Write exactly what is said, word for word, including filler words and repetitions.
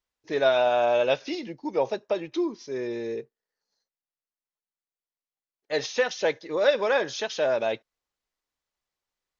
T'es la, la fille, du coup, mais en fait, pas du tout. C'est, elle cherche à, ouais, voilà, elle cherche à, bah,